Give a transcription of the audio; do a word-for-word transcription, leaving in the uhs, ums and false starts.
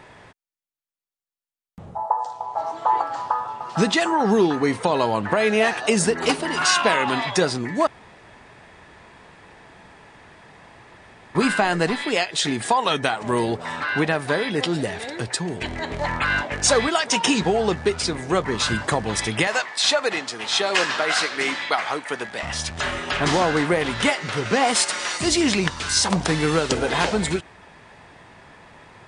The general rule we follow on Brainiac is that if an experiment doesn't work, we found that if we actually followed that rule, we'd have very little left at all. So we like to keep all the bits of rubbish he cobbles together, shove it into the show and basically, well, hope for the best. And while we rarely get the best, there's usually something or other that happens which